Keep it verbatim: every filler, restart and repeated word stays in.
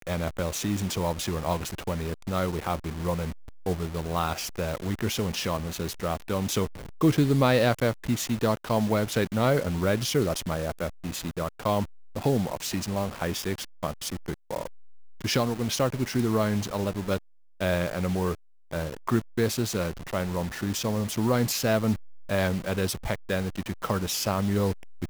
N F L season. So obviously we're on August the twentieth now. We have been running over the last uh, week or so, and Sean has his draft done. So go to the my f f p c dot com website now and register. That's my f f p c dot com, the home of season-long high-stakes fantasy football. So Sean, we're going to start to go through the rounds a little bit uh, in a more uh, group basis uh, to try and run through some of them. So round seven, um, it is a pick then that you took Curtis Samuel, who